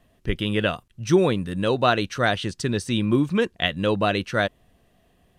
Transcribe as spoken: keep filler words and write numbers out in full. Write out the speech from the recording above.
picking it up. Join the Nobody Trashes Tennessee movement at Nobody Trash.